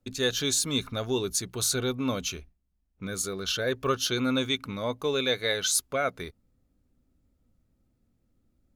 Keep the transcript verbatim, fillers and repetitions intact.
Дитячий сміх на вулиці посеред ночі. Не залишай прочинене вікно, коли лягаєш спати.